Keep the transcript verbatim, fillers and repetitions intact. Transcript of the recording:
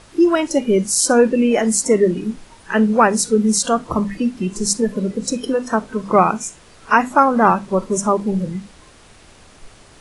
He went ahead soberly and steadily, and once when he stopped completely to sniff at a particular tuft of grass, I found out what was helping him.